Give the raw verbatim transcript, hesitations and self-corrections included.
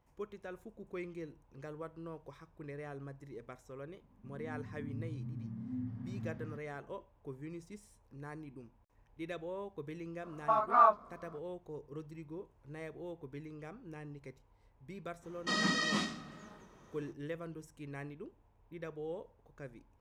pottital fukku koyngel ngal wadno ko hakkunde Real Madrid e Barcelone mo Real hawi nayi ɗiɗi bi gaddano Real o ko Vinicius nanni ɗum ɗiɗaɓo o ko Bellingham nanni ɗum tataɓo o ko Rodrigo nayaɓo o ko Bellingham nanni kadi bi Barcelone ko Lewandowski nanni ɗum ɗiɗaɓo o ko Xavi